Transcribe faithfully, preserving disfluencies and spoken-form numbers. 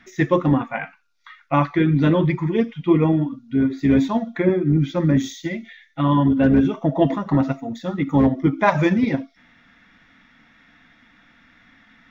ne sait pas comment faire. Alors que nous allons découvrir tout au long de ces leçons que nous sommes magiciens en, dans la mesure qu'on comprend comment ça fonctionne et qu'on peut parvenir